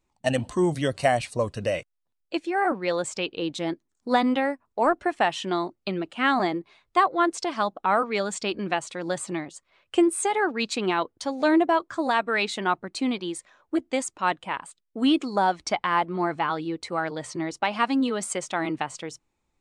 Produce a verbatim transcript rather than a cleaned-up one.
and improve your cash flow today. If you're a real estate agent, lender, or professional in McAllen that wants to help our real estate investor listeners, consider reaching out to learn about collaboration opportunities with this podcast. We'd love to add more value to our listeners by having you assist our investors